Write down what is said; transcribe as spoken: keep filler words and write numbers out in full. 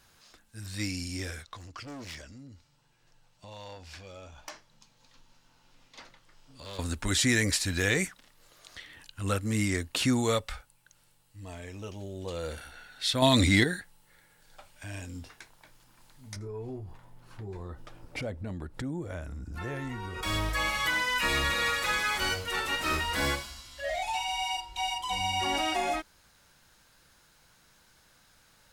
the uh, conclusion of uh, of the proceedings today. And let me uh, cue up my little uh, song here and go for track number two, and there you go.